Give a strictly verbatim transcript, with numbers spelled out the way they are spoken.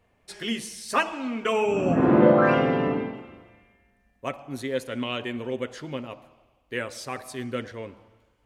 Glissando! Warten Sie erst einmal den Robert Schumann ab. Der sagt's Ihnen dann schon.